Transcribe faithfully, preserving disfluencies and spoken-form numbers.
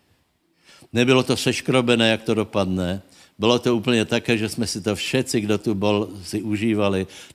Nebylo to seškrobené, jak to dopadne. Bylo to úplně také, že jsme si to všetci, kdo tu bol, si užívali.